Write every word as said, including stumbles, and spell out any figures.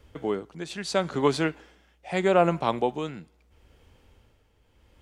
보여요. 근데 실상 그것을 해결하는 방법은